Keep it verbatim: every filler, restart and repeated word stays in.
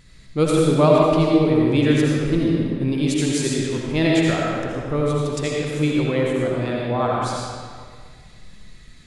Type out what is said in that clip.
Most of the wealthy people and leaders of opinion in the eastern cities were panic-struck at the proposal to take the fleet away from Atlantic waters.